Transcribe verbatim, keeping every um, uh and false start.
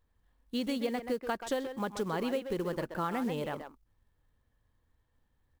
இது எனக்கு கற்றல் மற்றும் அறிவை பெறுவதற்கான நேரம்.